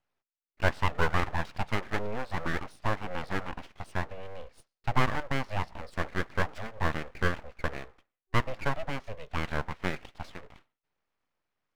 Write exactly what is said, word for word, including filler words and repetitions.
کسی باور داشت که تنها نیازی به اصلاح نظام اقتصادی نیست که در آن بعضی از انسان‌ها چند بار انکار می‌کنند و بیکاری بعضی دیگر را به فکر کشاندند.